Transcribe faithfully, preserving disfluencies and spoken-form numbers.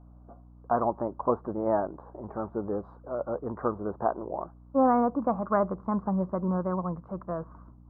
I don't think, close to the end in terms of this uh, in terms of this patent war. Yeah, and I think I had read that Samsung has said, you know, they're willing to take this